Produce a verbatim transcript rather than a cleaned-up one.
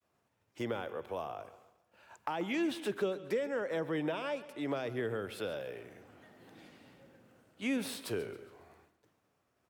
He might reply. I used to cook dinner every night, you might hear her say. Used to.